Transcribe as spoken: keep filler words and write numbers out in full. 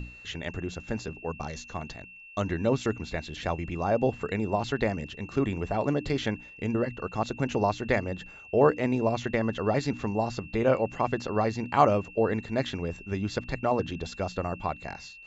and produce offensive or biased content. Under no circumstances shall we be liable for any loss or damage, including, without limitation, indirect or consequential loss or damage, or any loss or damage arising from loss of data or profits arising out of or in connection with the use of technology discussed on our podcast.